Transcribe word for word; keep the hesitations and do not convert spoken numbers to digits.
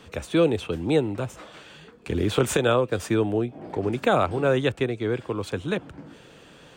modificaciones o enmiendas que le hizo el Senado que han sido muy comunicadas. Una de ellas tiene que ver con los S L E P.